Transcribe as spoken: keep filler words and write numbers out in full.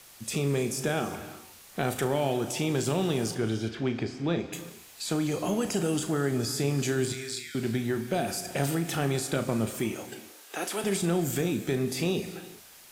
teammates down. After all, a team is only as good as its weakest link. So you owe it to those wearing the same jersey as you to be your best every time you step on the field. That's why there's no vape in team.